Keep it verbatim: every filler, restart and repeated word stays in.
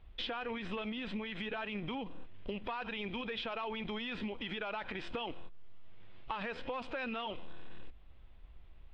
deixar o islamismo e virar hindu? Um padre hindu deixará o hinduísmo e virará cristão? A resposta é não.